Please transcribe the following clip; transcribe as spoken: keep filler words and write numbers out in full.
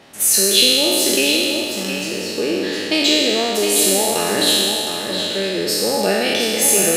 Switching once again, successfully, and join around the small arch, press small by making a single